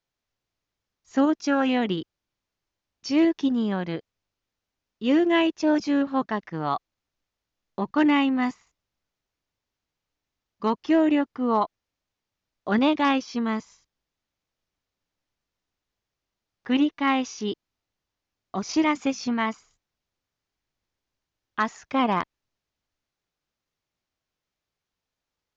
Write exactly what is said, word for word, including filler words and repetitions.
早朝より、重機による有害鳥獣捕獲を行います。ご協力をお願いします。繰り返しお知らせします。明日から